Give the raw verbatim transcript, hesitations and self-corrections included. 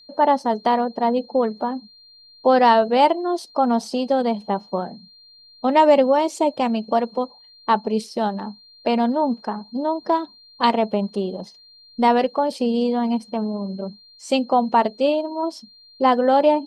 para saltar otra disculpa por habernos conocido de esta forma. Una vergüenza que a mi cuerpo aprisiona, pero nunca, nunca arrepentidos de haber coincidido en este mundo, sin compartirnos la gloria